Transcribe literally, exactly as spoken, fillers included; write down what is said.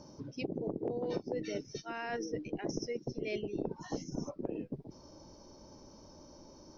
qui propose des phrases à ceux qui les lisent.